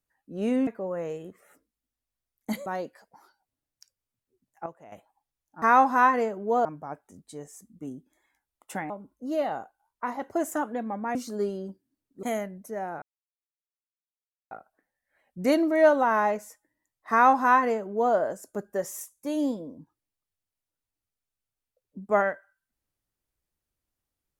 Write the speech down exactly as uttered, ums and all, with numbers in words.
use microwave. Like, okay, how hot it was, I'm about to just be trying. Um, yeah, I had put something in my mouth usually, and uh, didn't realize how hot it was, but the steam burnt